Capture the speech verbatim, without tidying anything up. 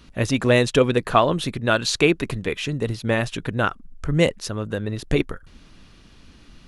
As he glanced over the columns, he could not escape the conviction that his master could not permit some of them in his paper.